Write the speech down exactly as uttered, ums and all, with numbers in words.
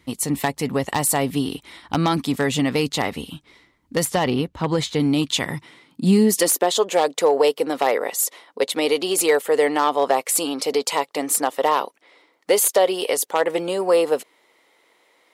It's infected with S I V, a monkey version of H I V. The study, published in Nature, used a special drug to awaken the virus, which made it easier for their novel vaccine to detect and snuff it out. This study is part of a new wave of